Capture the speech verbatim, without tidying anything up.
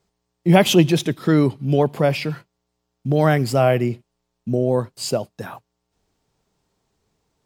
you actually just accrue more pressure, more anxiety, more self-doubt.